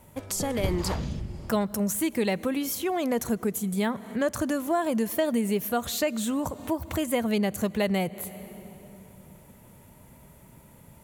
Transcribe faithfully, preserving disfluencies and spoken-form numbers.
Challenge. Quand on sait que la pollution est notre quotidien, notre devoir est de faire des efforts chaque jour pour préserver notre planète.